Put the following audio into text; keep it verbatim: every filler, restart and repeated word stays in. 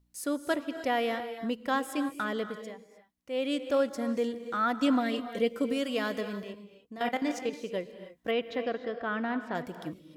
Super ഹിറ്റായ Mika Singh ആലപിച്ച തേരി തോ ഝന്ദിൽ ആദ്യമായി രഘുബീർ യാദവിന്റെ നടനശേഷികൾ പ്രേക്ഷകർക്ക് കാണാൻ സാധിക്കും.